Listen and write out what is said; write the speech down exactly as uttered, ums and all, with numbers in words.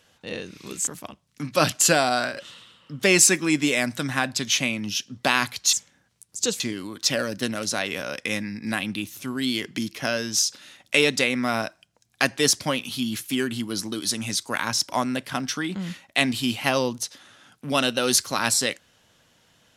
It was for fun. But uh, basically, the anthem had to change back to, just to Terra de Nos Aya in ninety-three because Eyadema, at this point, he feared he was losing his grasp on the country, mm. and he held one of those classic